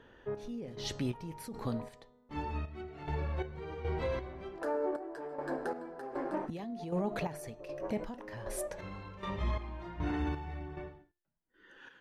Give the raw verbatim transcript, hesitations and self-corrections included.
Hier spielt die Zukunft. Young Euro Classic, der Podcast.